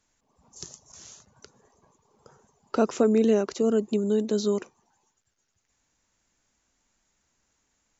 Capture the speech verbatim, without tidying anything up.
как фамилия актера дневной дозор